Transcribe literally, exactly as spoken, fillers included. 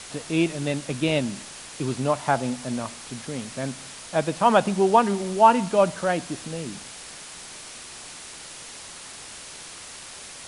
to eat, and then again, it was not having enough to drink. And at the time, I think we're wondering, why did God create this need?